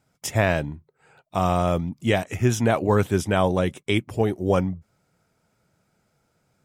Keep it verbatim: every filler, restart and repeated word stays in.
ten. Um, yeah, his net worth is now like eight point one